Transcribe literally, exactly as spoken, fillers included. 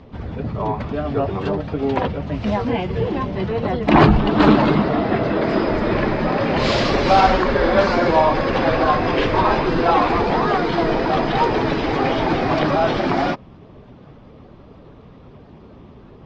Ja, jag, jag, jag måste gå. Jag tänker ja, nej, det är inte. Det är lätt.